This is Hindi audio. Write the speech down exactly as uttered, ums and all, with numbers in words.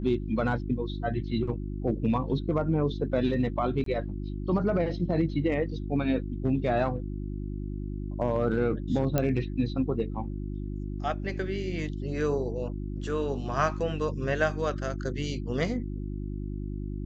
भी बनारस की बहुत सारी चीजों को घूमा। उसके बाद मैं उससे पहले नेपाल भी गया था। तो मतलब ऐसी सारी चीजें हैं जिसको मैं घूम के आया हूँ और बहुत सारे डेस्टिनेशन को देखा हूँ। आपने कभी यो जो महाकुंभ मेला हुआ था कभी घूमे हैं?